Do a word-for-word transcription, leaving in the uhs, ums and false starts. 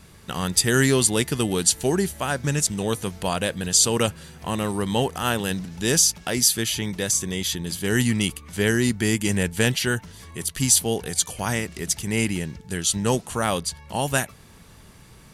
Ontario's Lake of the Woods, forty-five minutes north of Baudette, Minnesota, on a remote island. This ice fishing destination is very unique, very big in adventure. It's peaceful, it's quiet, it's Canadian. There's no crowds. All that